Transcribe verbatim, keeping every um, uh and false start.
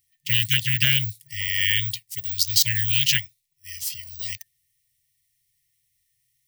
John, thank you again. And for those listening or watching, if you like